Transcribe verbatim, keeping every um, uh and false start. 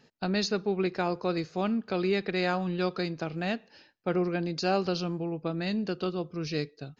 A més de publicar el codi font, calia crear un lloc a Internet per organitzar el desenvolupament de tot el projecte.